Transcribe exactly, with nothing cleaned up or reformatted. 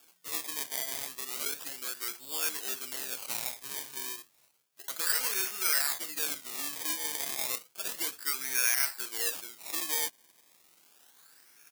open up all ones and the other team members. One is a man Hoffman, who apparently this is an acting debut. He had a pretty good career after this. And he wrote